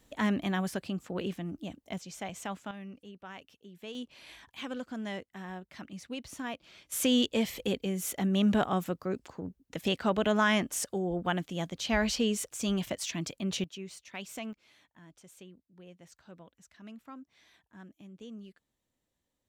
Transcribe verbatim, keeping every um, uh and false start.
Um, and I was looking for even, yeah, as you say, cell phone, e-bike, E V. Have a look on the uh, company's website, see if it is a member of a group called the Fair Cobalt Alliance or one of the other charities, seeing if it's trying to introduce tracing uh, to see where this cobalt is coming from. Um, and then you